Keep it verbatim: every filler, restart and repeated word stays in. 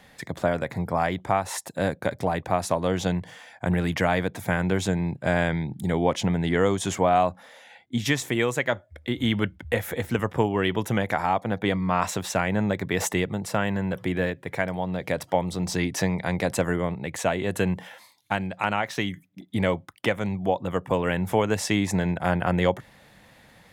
like a player that can glide past uh, glide past others and and really drive at defenders. And um, you know, watching him in the Euros as well, he just feels like a he would if if Liverpool were able to make it happen, it'd be a massive signing, like it'd be a statement signing, that'd be the the kind of one that gets bums on seats and, and gets everyone excited. And and and actually, you know, given what Liverpool are in for this season and and, and the opportunity